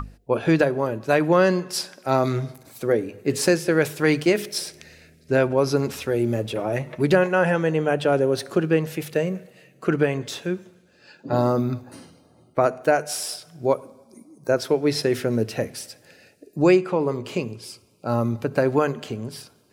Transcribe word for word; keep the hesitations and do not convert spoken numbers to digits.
what, who they weren't. They weren't um, three. It says there are three gifts. There wasn't three magi. We don't know how many magi there was. Could have been fifteen. Could have been two. Um, but that's what that's what we see from the text. We call them kings, um, but they weren't kings.